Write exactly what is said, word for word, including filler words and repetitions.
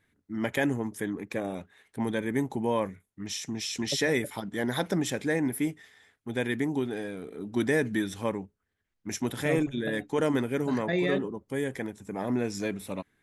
مكانهم في الم... ك... كمدربين كبار، مش مش مش شايف حد يعني، حتى مش هتلاقي ان في مدربين جد- جداد بيظهروا. مش طب متخيل كرة من غيهم او الكرة تخيل، الأوروبية كانت هتبقى عاملة ازاي بصراحة.